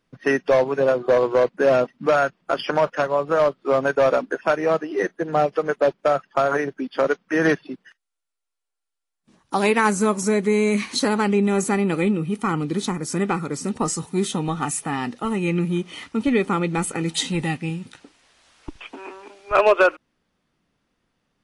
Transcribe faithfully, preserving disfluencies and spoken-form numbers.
سید داوود رضازاده است و از شما تقاضای عاجزانه دارم به فریاد یه عده مردم بدبخت فقیر بیچاره برسید. آقای رزاقزاده، شنونده نازنین، آقای نوحی فرماندار شهرستان بهارستان پاسخگوی شما هستند. آقای نوحی ممکن بفرمایید مسئله چیه دقیق؟ من مجدد